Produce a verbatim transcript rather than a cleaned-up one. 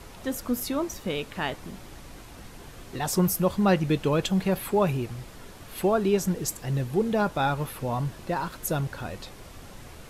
Diskussionsfähigkeiten. Lass uns nochmal die Bedeutung hervorheben. Vorlesen ist eine wunderbare Form der Achtsamkeit.